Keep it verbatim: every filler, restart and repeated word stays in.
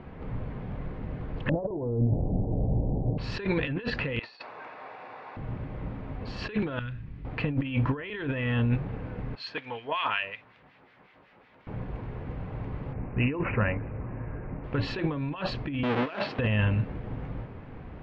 In other words, sigma in this case, sigma can be greater than sigma y, the yield strength, but sigma must be less than